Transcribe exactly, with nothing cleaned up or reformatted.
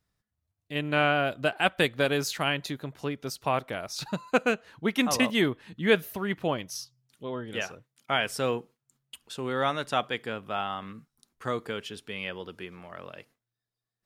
in uh, the epic that is trying to complete this podcast. We continue. Hello. You had three points. What were you going to yeah. say? All right, so so we were on the topic of um, pro coaches being able to be more like